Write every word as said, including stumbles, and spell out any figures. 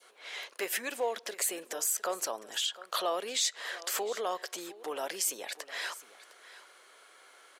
Die Befürworter sehen das ganz anders. Klar ist, die Vorlage die polarisiert.